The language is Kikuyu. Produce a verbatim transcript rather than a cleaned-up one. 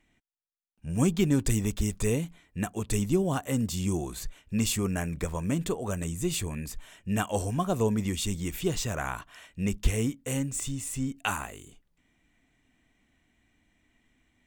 Mũingĩ nĩ ũteithĩkĩte na ũteithio wa N G Os nĩcio non-governmental organizations na oho magathomithio ciĩgiĩ biacara nĩ K N C C I.